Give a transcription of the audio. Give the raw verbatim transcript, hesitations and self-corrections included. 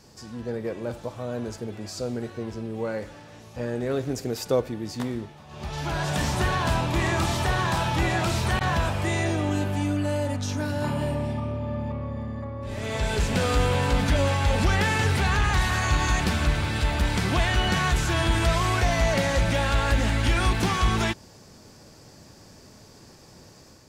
You're going to get left behind, there's going to be so many things in your way, and the only thing that's going to stop you is you.